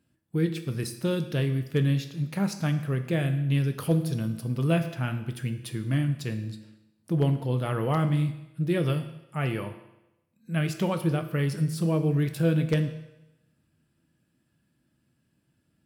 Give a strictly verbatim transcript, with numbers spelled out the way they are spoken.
which for this third day we finished and cast anchor again near the continent on the left hand between two mountains, the one called Aroami and the other Ayo. Now he starts with that phrase, and so I will return again.